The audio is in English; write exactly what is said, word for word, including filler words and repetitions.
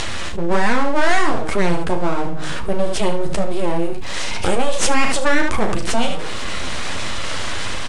Well, well, cried Gabelle, when he came within hearing, any threats of our property?